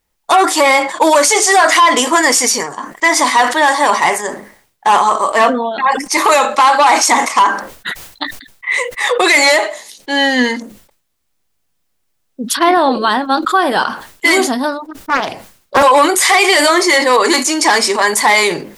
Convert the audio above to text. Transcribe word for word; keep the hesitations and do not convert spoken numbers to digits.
OK，我是知道他离婚的事情了，但是还不知道他有孩子。呃，我要我之后要八卦一下他。我感觉，嗯，你猜的蛮蛮快的，比我想象中的快。我我们猜这个东西的时候，我就经常喜欢猜